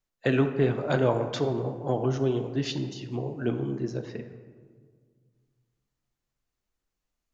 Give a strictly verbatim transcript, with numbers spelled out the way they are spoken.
Elle opère alors un tournant en rejoignant définitivement le monde des affaires.